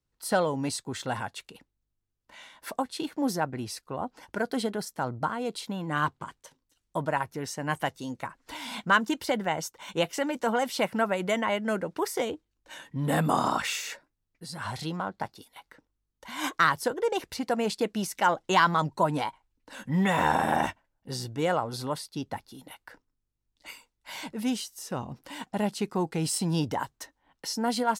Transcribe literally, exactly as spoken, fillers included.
celou misku šlehačky. V očích mu zablísklo, protože dostal báječný nápad. Obrátil se na tatínka. Mám ti předvést, jak se mi tohle všechno vejde najednou do pusy? Nemáš, zahřímal tatínek. A co kdybych přitom ještě pískal, já mám koně? Ne, zbělal zlostí tatínek. Víš co, radši koukej snídat. Snažila